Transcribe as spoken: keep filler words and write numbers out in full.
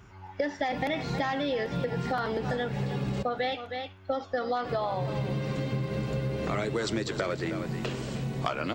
This led many Chinese to become xenophobic towards the Mongols. All right, where's Major Balladine? I don't know.